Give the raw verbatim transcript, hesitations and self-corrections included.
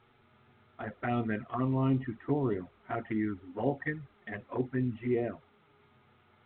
I found an online tutorial how to use Vulkan and OpenGL.